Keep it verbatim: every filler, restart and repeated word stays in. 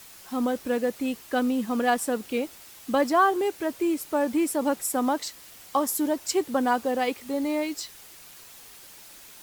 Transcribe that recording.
हमर प्रगतिक कमी हमरा सभकेँ बजारमे प्रतिस्पर्धी सभक समक्ष असुरक्षित बना कऽ राखि देने अछि।